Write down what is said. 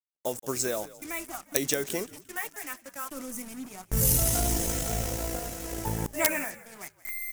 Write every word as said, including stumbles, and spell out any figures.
of Brazil. Jamaica. Are you joking? Jamaica in Africa. Todos in India. No, no, no. Wait.